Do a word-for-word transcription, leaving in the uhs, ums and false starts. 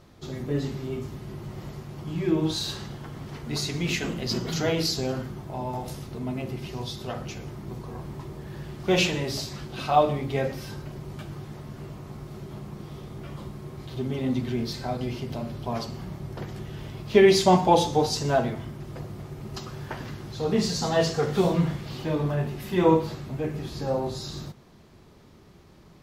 So you basically use this emission as a tracer of the magnetic field structure of the core. Question is, how do you get to the million degrees? How do you heat up the plasma? Here is one possible scenario. So this is a nice cartoon. Here the magnetic field, convective cells,